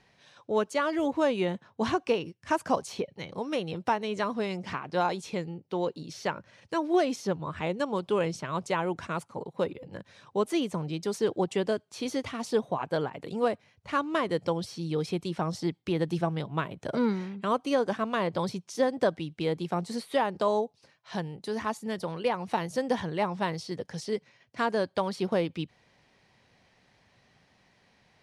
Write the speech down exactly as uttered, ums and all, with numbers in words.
我加入会员我要给 Costco 钱耶、欸、我每年办那张会员卡就要一千多以上，那为什么还那么多人想要加入 Costco 的会员呢？我自己总结就是我觉得其实它是划得来的，因为它卖的东西有些地方是别的地方没有卖的，嗯，然后第二个它卖的东西真的比别的地方就是虽然都很就是它是那种量贩真的很量贩式的，可是它的东西会比